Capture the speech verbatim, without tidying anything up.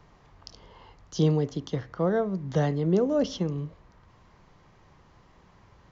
тимати киркоров даня милохин